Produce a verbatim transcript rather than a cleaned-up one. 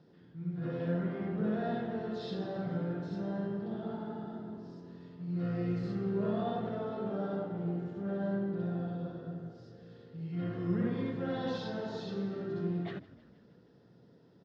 Very bread that shepherds and us, Jesu our God befriend us. You refresh us, you